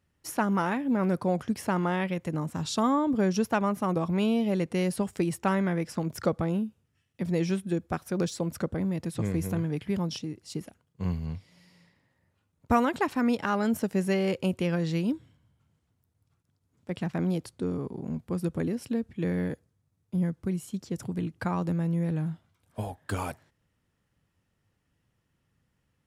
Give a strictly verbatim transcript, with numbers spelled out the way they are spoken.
Sa mère, mais on a conclu que sa mère était dans sa chambre. Juste avant de s'endormir, elle était sur FaceTime avec son petit copain. Elle venait juste de partir de chez son petit copain, mais elle était sur mm-hmm. FaceTime avec lui, rendue chez, chez elle. Mm-hmm. Pendant que la famille Allen se faisait interroger, fait que la famille est toute au, au poste de police, là, puis là, il y a un policier qui a trouvé le corps de Manuela. Oh, God!